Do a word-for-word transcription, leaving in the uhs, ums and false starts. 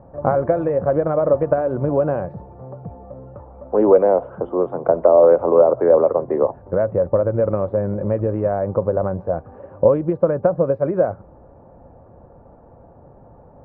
Alcalde Javier Navarro, ¿qué tal? Muy buenas. Muy buenas, Jesús, encantado de saludarte y de hablar contigo. Gracias por atendernos en Mediodía en COPE La Mancha. ¿Hoy pistoletazo de salida?